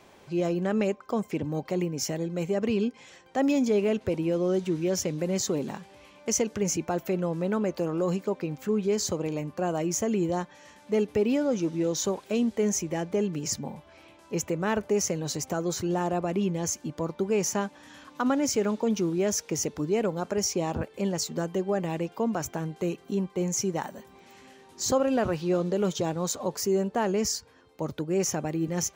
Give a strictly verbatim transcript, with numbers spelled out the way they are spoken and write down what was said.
Y INAMED confirmó que al iniciar el mes de abril también llega el periodo de lluvias en Venezuela. Es el principal fenómeno meteorológico que influye sobre la entrada y salida del periodo lluvioso e intensidad del mismo. Este martes, en los estados Lara, Barinas y Portuguesa, amanecieron con lluvias que se pudieron apreciar en la ciudad de Guanare con bastante intensidad. Sobre la región de los llanos occidentales, Portuguesa, Barinas